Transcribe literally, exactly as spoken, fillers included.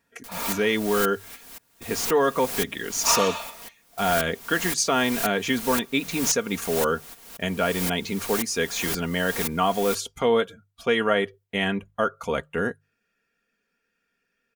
they were historical figures. So uh, Gertrude Stein, uh, she was born in eighteen seventy-four and died in nineteen forty-six. She was an American novelist, poet, playwright, and art collector.